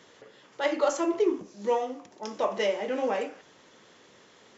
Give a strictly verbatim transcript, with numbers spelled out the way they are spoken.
but he got something wrong on top there I don't know why